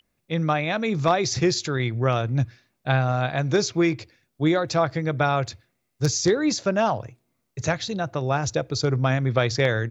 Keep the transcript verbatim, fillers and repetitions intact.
in Miami Vice history run. Uh, and this week, we are talking about the series finale. It's actually not the last episode of Miami Vice aired.